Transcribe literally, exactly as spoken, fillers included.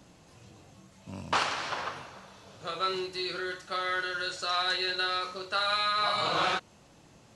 Bhavanti Hrutkarna Rasayana Kuta